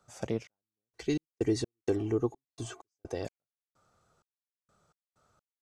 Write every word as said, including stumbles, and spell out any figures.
a fare il ragno credettero esaurito il loro compito su questa terra.